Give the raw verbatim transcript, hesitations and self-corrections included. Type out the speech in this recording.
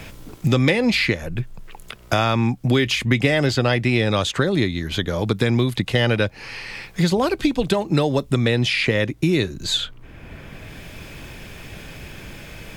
The Men's Shed, um, which began as an idea in Australia years ago, but then moved to Canada, because a lot of people don't know what the Men's Shed is.